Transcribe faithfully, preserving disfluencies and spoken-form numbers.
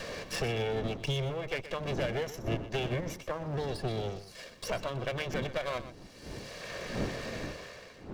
Puis moi, quand il tombe des avis, c'est des déluges qui tombent, là, ça tombe vraiment isolé par en